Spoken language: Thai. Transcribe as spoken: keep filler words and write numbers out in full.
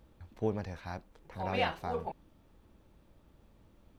พูดมาเถอะครับทางเราอยากฟัง